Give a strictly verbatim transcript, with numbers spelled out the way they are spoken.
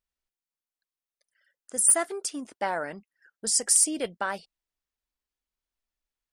The seventeenth Baron was succeeded by